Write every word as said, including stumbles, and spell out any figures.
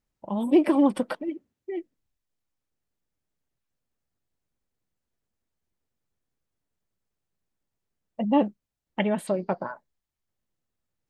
青鴨とか言って。な、あります、そういうパターン。